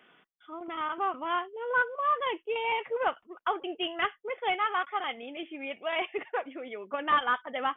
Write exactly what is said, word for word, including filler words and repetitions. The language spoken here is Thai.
เขานะแบบว่าน่ารักมากอะเกคือแบบเอาจริงๆนะไม่เคยน่ารักขนาดนี้ในชีวิตเว้ยแบบอยู่ๆก็น่ารักเข้าใจปะ